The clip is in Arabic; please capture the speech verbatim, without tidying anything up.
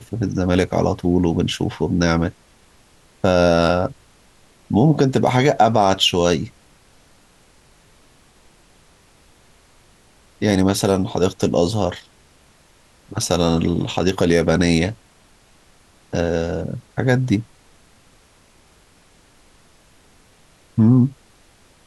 في الزمالك على طول وبنشوفه وبنعمل. فممكن تبقى حاجة أبعد شوية. يعني مثلا حديقة الأزهر، مثلا الحديقة اليابانية، أه الحاجات دي. مم.